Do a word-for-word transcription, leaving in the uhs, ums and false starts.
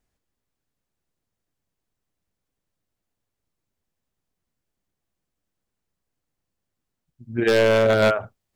Der